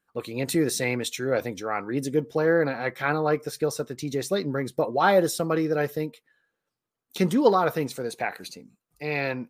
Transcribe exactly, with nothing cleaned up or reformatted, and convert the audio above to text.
looking into. The same is true. I think Jarran Reed's a good player, and I, I kind of like the skill set that T J Slaton brings, but Wyatt is somebody that I think can do a lot of things for this Packers team. And